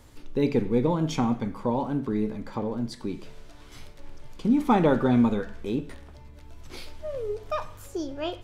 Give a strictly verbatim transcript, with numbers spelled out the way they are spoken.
They could wiggle and chomp and crawl and breathe and cuddle and squeak. Can you find our grandmother Ape? Hmm, let's see, right